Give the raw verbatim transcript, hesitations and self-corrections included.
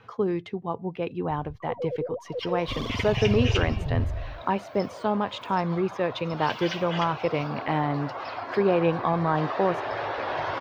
clue to what will get you out of that difficult situation. So for me, for instance, I spent so much time researching about digital marketing and creating online courses.